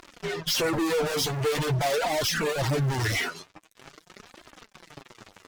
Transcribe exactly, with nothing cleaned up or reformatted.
Serbia was invaded by Austria-Hungary.